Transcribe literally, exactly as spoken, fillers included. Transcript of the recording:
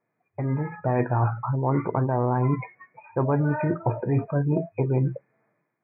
In this paragraph, I want to underline the stubbornity of referee events.